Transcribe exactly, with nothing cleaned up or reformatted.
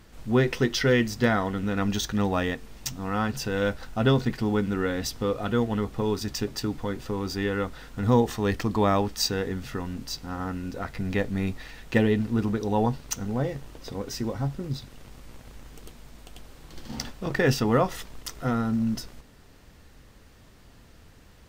Wakelet trades down, and then I'm just going to lay it. Alright, uh, I don't think it'll win the race, but I don't want to oppose it at two point four zero, and hopefully it'll go out uh, in front and I can get me get in a little bit lower and lay it. So let's see what happens. Okay, so we're off, and